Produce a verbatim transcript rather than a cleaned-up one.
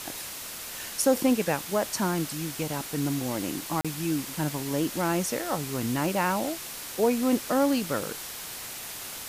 So think about, what time do you get up in the morning? Are you kind of a late riser? Are you a night owl? Or are you an early bird?